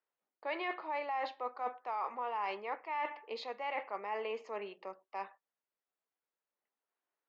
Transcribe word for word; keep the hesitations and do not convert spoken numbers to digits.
Könyökhajlásba kapta a maláj nyakát, és a dereka mellé szorította.